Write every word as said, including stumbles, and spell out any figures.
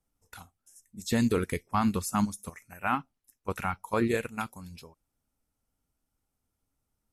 dicendole che quando Samus tornerà potrà accoglierla con gioia.